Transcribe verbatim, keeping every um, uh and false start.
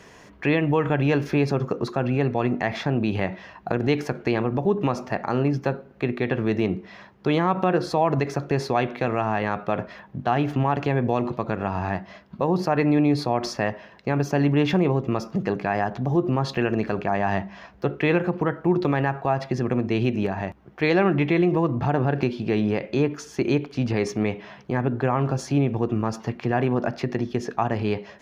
Trent Boult का real face और उसका रियल बॉलिंग एक्शन भी है, अगर देख सकते हैं यहाँ पर बहुत मस्त है। Unleash the cricketer with in, तो यहाँ पर शॉट देख सकते हैं, स्वाइप कर रहा है, यहाँ पर डाइव मार के यहाँ पे बॉल को पकड़ रहा है। बहुत सारे न्यू न्यू शॉट्स है यहाँ पे, सेलिब्रेशन ये बहुत मस्त निकल के आया है, तो बहुत मस्त ट्रेलर निकल के आया है। तो ट्रेलर का पूरा टूर तो मैंने आपको आज की इस वीडियो में दे ही दिया है। ट्रेलर में डिटेलिंग बहुत भर भर के की गई है, एक से एक चीज़ है इसमें। यहाँ पे ग्राउंड का सीन भी बहुत मस्त है, खिलाड़ी बहुत अच्छे तरीके से आ रहे हैं,